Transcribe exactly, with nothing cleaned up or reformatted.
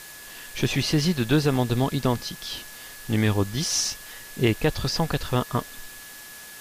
Je suis saisi de deux amendements identiques, numéros dix et quatre cent quatre-vingt-un.